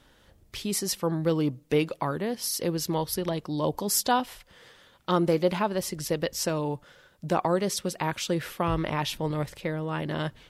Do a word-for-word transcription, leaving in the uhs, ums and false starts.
pieces from really big artists. It was mostly like local stuff. Um, they did have this exhibit. So the artist was actually from Asheville, North Carolina.